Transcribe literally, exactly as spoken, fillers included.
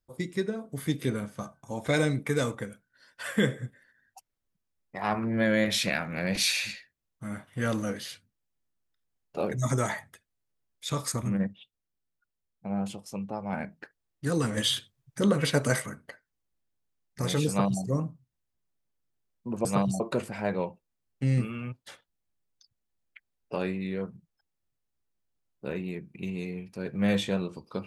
في كده وفي كده، فهو فعلا كده او كده. يا عم ماشي يا عم ماشي. آه، يلا يا باشا. كده طيب واحد واحد. مش هخسر أنا. ماشي. انا شخصنتها معاك. يلا يا باشا. يلا يا باشا، هات اخرك. انت عشان ماشي لسه انا خسران. لسه انا خسران. بفكر في حاجة اهو. امم مم، طيب. طيب ايه طيب ماشي يلا فكر.